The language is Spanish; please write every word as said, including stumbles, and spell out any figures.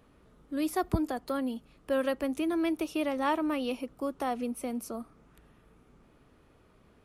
Luis apunta a Tony, pero repentinamente gira el arma y ejecuta a Vincenzo.